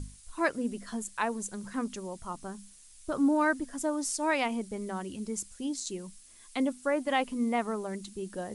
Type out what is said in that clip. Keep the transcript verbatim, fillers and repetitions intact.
Partly because I was uncomfortable, Papa, but more because I was sorry I had been naughty and displeased you, and afraid that I can never learn to be good.